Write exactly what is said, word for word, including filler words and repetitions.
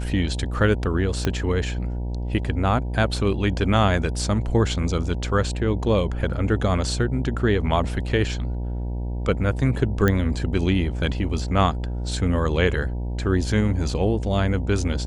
refused to credit the real situation. He could not absolutely deny that some portions of the terrestrial globe had undergone a certain degree of modification, but nothing could bring him to believe that he was not, sooner or later, to resume his old line of business